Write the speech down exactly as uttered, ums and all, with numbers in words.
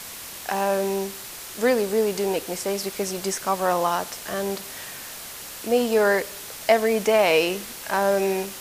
um, really, really do make mistakes because you discover a lot. And may your every day um,